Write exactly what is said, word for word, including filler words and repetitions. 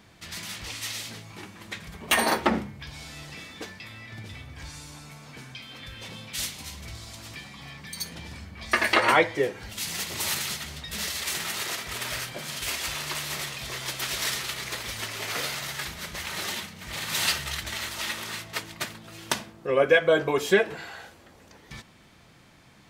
Right. We'll let that bad boy sit.